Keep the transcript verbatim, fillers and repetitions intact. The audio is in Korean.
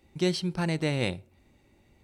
계 심판에 대해